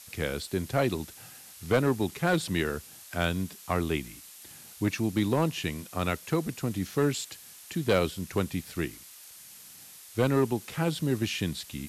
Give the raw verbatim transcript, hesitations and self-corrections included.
podcast entitled Venerable Casimir and Our Lady, which will be launching on October twenty-first, two thousand twenty-three. Venerable Casimir Wyszynski